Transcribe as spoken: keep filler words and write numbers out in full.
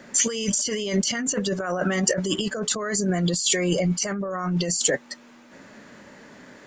This leads to the intensive development of the ecotourism industry in Temburong district.